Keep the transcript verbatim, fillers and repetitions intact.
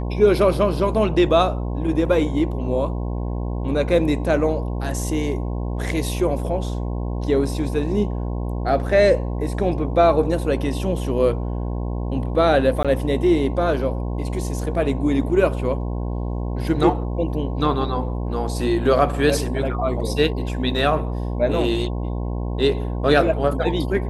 J'entends le débat, le débat il y est pour moi. On a quand même des talents assez précieux en France, qu'il y a aussi aux États-Unis. Après, est-ce qu'on peut pas revenir sur la question sur... Euh, on peut pas... La, fin, la finalité est pas genre... Est-ce que ce serait pas les goûts et les couleurs, tu vois? Je peux non. comprendre ton... Non, non, non. Non, c'est le rap U S, c'est mieux que le rap français, et tu m'énerves. Bah non. Et, et regarde, on va faire un truc.